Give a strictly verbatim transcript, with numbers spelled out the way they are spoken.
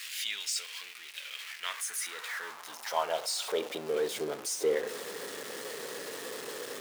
Feels so hungry, though, not since he had heard the drawn-out scraping noise from upstairs.